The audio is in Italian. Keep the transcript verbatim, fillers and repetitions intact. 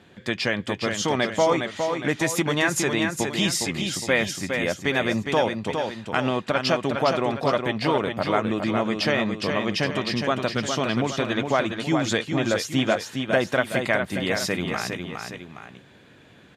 settecento persone. Poi le testimonianze dei pochissimi superstiti, appena ventotto, hanno tracciato un quadro ancora peggiore, parlando di novecento novecentocinquanta persone, molte delle quali chiuse nella stiva dai trafficanti di esseri umani.